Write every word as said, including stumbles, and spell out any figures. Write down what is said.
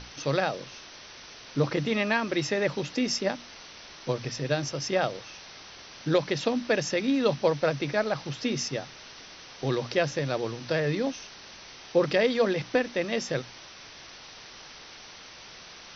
consolados. Los que tienen hambre y sed de justicia, porque serán saciados. Los que son perseguidos por practicar la justicia, o los que hacen la voluntad de Dios, porque a ellos les pertenece el